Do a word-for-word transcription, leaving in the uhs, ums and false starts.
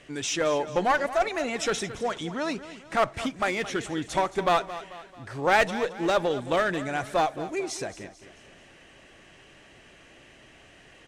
in the show. But Mark, I thought he made an interesting point. He really kind of piqued my interest when he talked about graduate level learning, and I thought, well, wait a second.